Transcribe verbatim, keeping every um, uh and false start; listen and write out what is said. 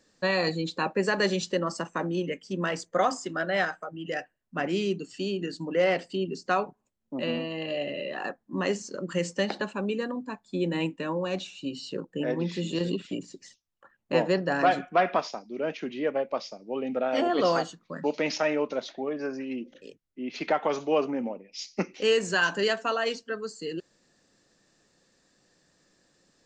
né? A gente tá, apesar da gente ter nossa família aqui mais próxima, né? A família marido, filhos, mulher, filhos, tal. Uhum. É, mas o restante da família não está aqui, né? Então é difícil. Tem é muitos difícil. dias difíceis. Bom, é verdade. Vai, vai passar. Durante o dia vai passar. Vou lembrar. É vou pensar, lógico. É. Vou pensar em outras coisas e, e ficar com as boas memórias. Exato. Eu ia falar isso para você.